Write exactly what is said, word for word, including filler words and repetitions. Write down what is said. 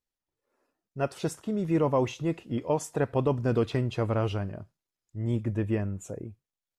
"Nad wszystkimi wirował śnieg i ostre, podobne do cięcia wrażenie: nigdy więcej."